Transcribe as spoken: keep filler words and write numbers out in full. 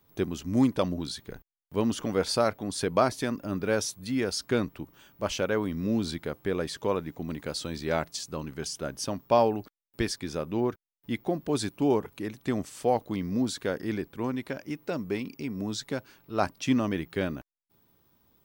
Temos muita música. Vamos conversar com Sebastián Andrés Dias Canto, bacharel em música pela Escola de Comunicações e Artes da Universidade de São Paulo, pesquisador e compositor, que ele tem um foco em música eletrônica e também em música latino-americana.